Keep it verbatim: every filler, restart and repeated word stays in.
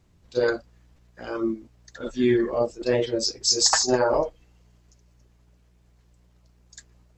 uh, um, a view of the data as it exists now.